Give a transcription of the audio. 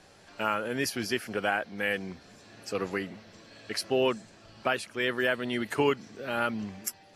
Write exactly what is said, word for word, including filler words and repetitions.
Uh, and this was different to that. And then sort of we explored basically every avenue we could. Um,